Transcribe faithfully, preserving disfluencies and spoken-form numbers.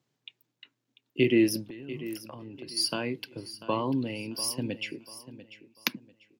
It is built on the site of Balmain Cemetery.